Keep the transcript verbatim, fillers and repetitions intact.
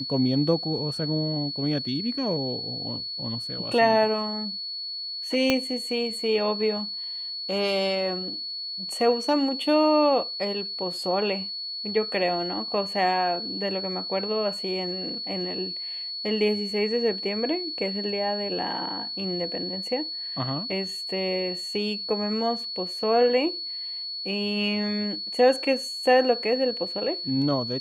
comiendo, co- o sea, como comida típica o, o, o no sé, o haciendo. Claro, sí, sí, sí, sí, obvio. Em, Se usa mucho el pozole, yo creo, ¿no? O sea, de lo que me acuerdo así en, en el, el dieciséis de septiembre, que es el día de la independencia, Ajá. este, sí comemos pozole. Y, mm, ¿sabes qué? es- ¿Sabes lo que es el pozole? No, de